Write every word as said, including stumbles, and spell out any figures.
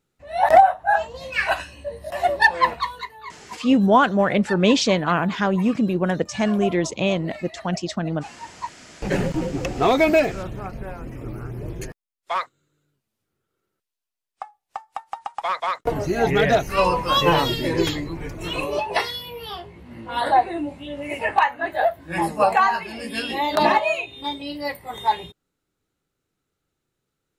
If you want more information on how you can be one of the ten leaders in the twenty twenty-one.